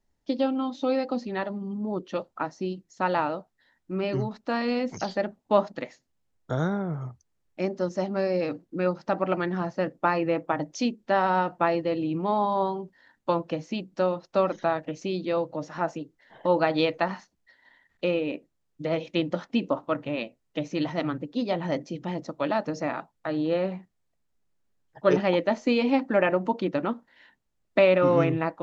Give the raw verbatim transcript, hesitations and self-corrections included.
Que yo no soy de cocinar mucho así salado. Me Mm. gusta es hacer postres. Ah, Entonces me, me gusta por lo menos hacer pay de parchita, pay de limón, con quesitos, torta, quesillo, cosas así. O galletas eh, de distintos tipos, porque que si las de mantequilla, las de chispas de chocolate, o sea, ahí es, con las eh, galletas sí es explorar un poquito, ¿no? Pero en mm, la